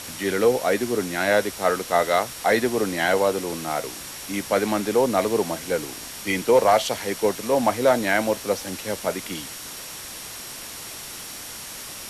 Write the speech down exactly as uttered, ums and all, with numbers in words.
జైలులో ఐదుగురు న్యాయాధికారులు కాగా ఐదుగురు న్యాయవాదులు ఉన్నారు. ఈ పది మందిలో నలుగురు మహిళలు. దీంతో రాష్ట్ర హైకోర్టులో మహిళా న్యాయమూర్తుల సంఖ్య పదికి